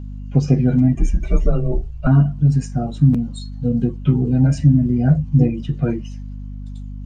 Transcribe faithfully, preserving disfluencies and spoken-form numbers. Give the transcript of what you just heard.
Posteriormente se trasladó a los Estados Unidos, donde obtuvo la nacionalidad de dicho país.